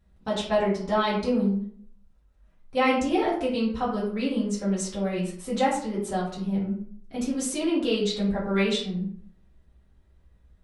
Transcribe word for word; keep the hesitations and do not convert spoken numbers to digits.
Much better to die doing. The idea of giving public readings from his stories suggested itself to him, and he was soon engaged in preparation.